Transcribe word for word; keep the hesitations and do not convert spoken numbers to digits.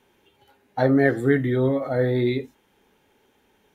I make video. I